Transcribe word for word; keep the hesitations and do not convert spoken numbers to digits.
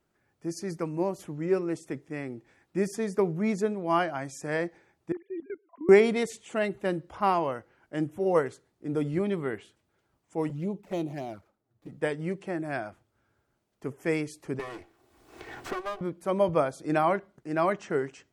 This is the most realistic thing. This is the reason why I say this is the greatest strength and power and force in the universe for you can have, that you can have to face today. Some of, some of us in our in our church,